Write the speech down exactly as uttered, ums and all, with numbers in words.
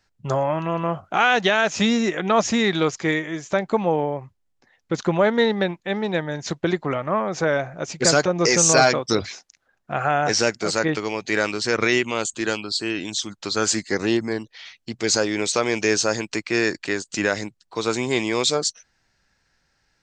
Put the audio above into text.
No, no, no. Ah, ya, sí, no, sí, los que están como, pues como Eminem, Eminem en su película, ¿no? O sea, así Exacto, cantándose unos a exacto, otros. Ajá, exacto, ok. exacto, como tirándose rimas, tirándose insultos así que rimen. Y pues hay unos también de esa gente que, que tira gen- cosas ingeniosas